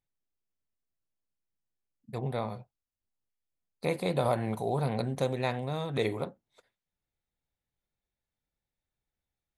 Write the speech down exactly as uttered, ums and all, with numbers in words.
Đúng rồi. Cái cái đội hình của thằng Inter Milan nó đều lắm.